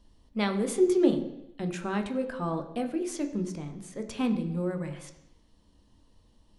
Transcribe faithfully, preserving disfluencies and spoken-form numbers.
Now listen to me and try to recall every circumstance attending your arrest.